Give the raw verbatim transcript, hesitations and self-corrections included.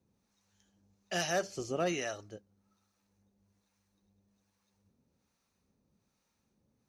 Ahat teẓra-aɣ-d.